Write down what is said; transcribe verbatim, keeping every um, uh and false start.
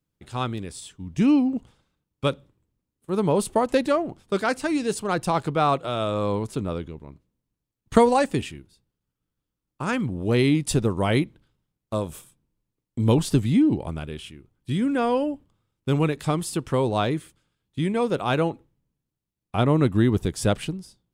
communists who do, but for the most part, they don't. Look, I tell you this when I talk about, uh, what's another good one? Pro-life issues. I'm way to the right of most of you on that issue. Do you know that when it comes to pro-life, do you know that I don't, I don't agree with exceptions?